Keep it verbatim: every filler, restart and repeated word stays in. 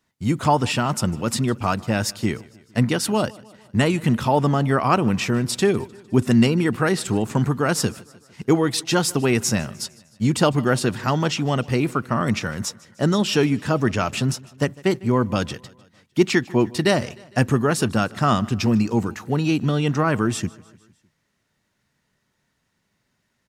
You call the shots on what's in your podcast queue. And guess what? Now you can call them on your auto insurance too with the Name Your Price tool from Progressive. It works just the way it sounds. You tell Progressive how much you want to pay for car insurance, and they'll show you coverage options that fit your budget. Get your quote today at Progressive dot com to join the over twenty-eight million drivers who...